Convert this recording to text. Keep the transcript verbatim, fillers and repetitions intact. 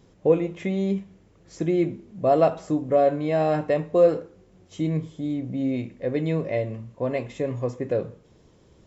Holy Tree, Sri Balasubramaniar Temple, Chin Bee Avenue and Connexion Hospital